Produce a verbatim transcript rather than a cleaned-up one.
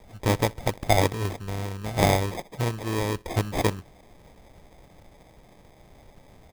The other pod is known as Andrea Tension.